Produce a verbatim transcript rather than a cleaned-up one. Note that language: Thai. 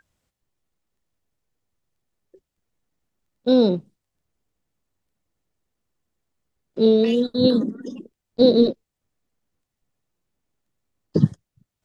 อืมอืมอืมอืม